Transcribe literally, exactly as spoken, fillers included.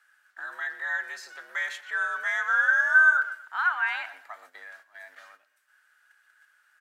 Oh my god, this is the best job ever! Alright. I'd probably be that way, I'd go with it.